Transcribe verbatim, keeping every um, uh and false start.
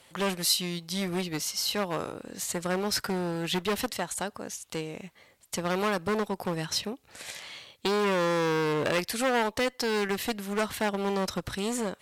Donc là, je me suis dit, oui, mais c'est sûr, euh, c'est vraiment ce que j'ai bien fait de faire ça, quoi. C'était, c'était vraiment la bonne reconversion. Et euh, avec toujours en tête euh, le fait de vouloir faire mon entreprise.